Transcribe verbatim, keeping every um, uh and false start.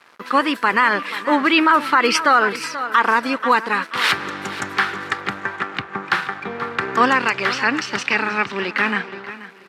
Codi penal. Obrim el Faristols a Ràdio quatre. Hola, Raquel Sans, Esquerra Republicana.